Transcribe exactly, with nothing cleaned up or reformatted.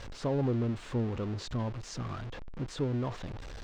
Solomon went forward on the starboard side, but saw nothing,